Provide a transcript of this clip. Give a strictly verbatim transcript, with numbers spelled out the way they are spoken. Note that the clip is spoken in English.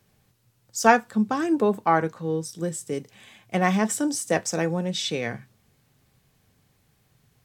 So I've combined both articles listed, and I have some steps that I want to share.